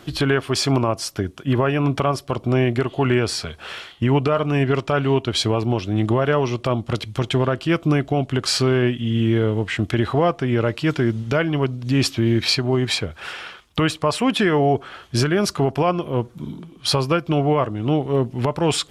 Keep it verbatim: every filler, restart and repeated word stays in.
эф восемнадцать, и военно-транспортные «Геркулесы», и ударные вертолеты всевозможные, не говоря уже там про противоракетные комплексы, и, в общем, перехваты, и ракеты, и дальнего действия, и всего, и вся. То есть, по сути, у Зеленского план создать новую армию. Ну, вопрос,